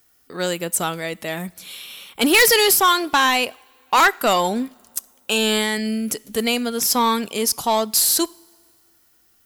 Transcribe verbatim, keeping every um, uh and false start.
Really good song right there. And here's a new song by Arco, and the name of the song is called Super